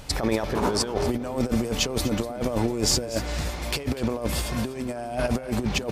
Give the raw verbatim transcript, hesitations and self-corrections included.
coming up in Brazil. We know that we have chosen a driver who is uh, capable of doing a, a very good job.